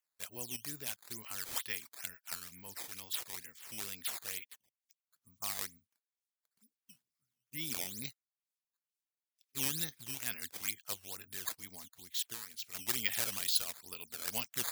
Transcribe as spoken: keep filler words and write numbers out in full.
That, well, we do that through our state, our, our emotional state, our feeling state, by being in the energy of what it is we want to experience. But I'm getting ahead of myself a little bit. I want this